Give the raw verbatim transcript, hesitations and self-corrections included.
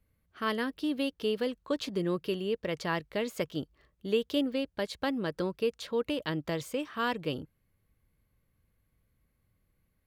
हालांकि वे केवल कुछ दिनों के लिए प्रचार कर सकीं, लेकिन वे पचपन मतों के छोटे अंतर से हार गईं।